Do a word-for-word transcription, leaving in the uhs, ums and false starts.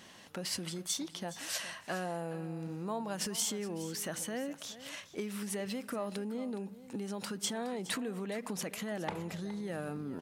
post-soviétique, euh, membre associé au CERSEC, et vous avez coordonné donc les entretiens et tout le volet consacré à la Hongrie euh,